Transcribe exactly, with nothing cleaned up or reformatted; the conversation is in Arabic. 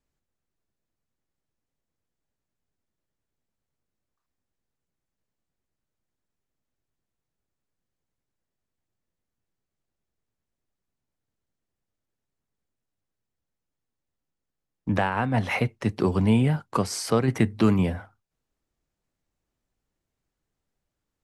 ده عمل حتة أغنية كسرت الدنيا.